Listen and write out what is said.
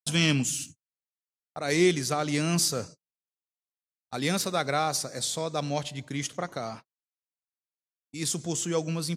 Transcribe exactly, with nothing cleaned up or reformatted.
vemos. Para eles, a aliança, a aliança da graça é só da morte de Cristo para cá. Isso possui algumas